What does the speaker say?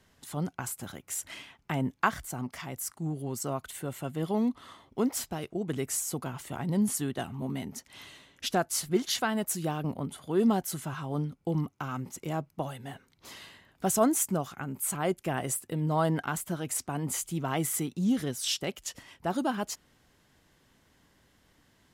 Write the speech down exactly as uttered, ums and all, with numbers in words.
von Asterix. Ein Achtsamkeitsguru sorgt für Verwirrung und bei Obelix sogar für einen Söder-Moment. Statt Wildschweine zu jagen und Römer zu verhauen, umarmt er Bäume. Was sonst noch an Zeitgeist im neuen Asterix-Band Die weiße Iris steckt, darüber hat